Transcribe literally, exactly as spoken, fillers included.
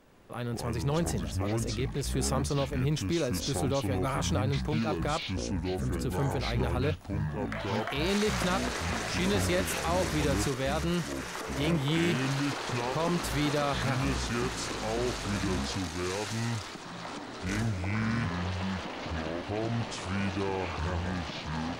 einundzwanzig neunzehn. Das war das Ergebnis für Samsonov im Hinspiel, als Düsseldorf ja überraschend einen Punkt abgab. fünf zu fünf in eigener Halle. Und ähnlich knapp schien es jetzt auch wieder zu werden. Yingyi kommt wieder heran. Schien es jetzt auch wieder zu werden. Yingyi kommt wieder heran.